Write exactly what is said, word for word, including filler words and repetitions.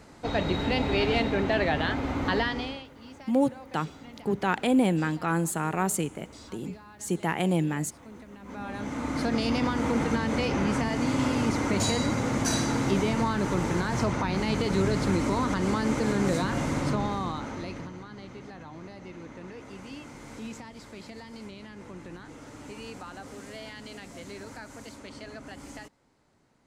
Mutta kuta enemmän kansaa rasitettiin, sitä enemmän. So నేనేమనుకుంటున్నా అంటే ఈసారి special ఇదేమో అనుకుంటున్నా. సో పైన అయితే చూడొచ్చు మీకు హనుమంతులుండగా. సో లైక్ హనుమాన్ అయితే ఇట్లా రౌండ్గా తిరుగుతుండు. ఇది ఈసారి స్పెషల్ అని నేను అనుకుంటున్నా. ఇది బాలాపూర్రే అని నాకు తెలియదు, కాకపోతే స్పెషల్గా ప్రతిసారి